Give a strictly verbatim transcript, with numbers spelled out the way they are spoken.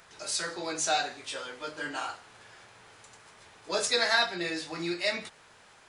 a circle inside of each other, but they're not. What's going to happen is when you import